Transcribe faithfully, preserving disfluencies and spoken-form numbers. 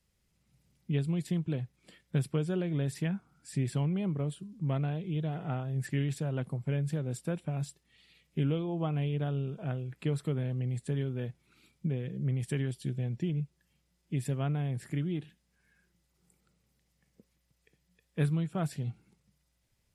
Y es muy simple. Después de la iglesia, si son miembros, van a ir a, a inscribirse a la conferencia de Steadfast y luego van a ir al, al kiosco de ministerio de, de ministerio estudiantil y se van a inscribir. Es muy fácil.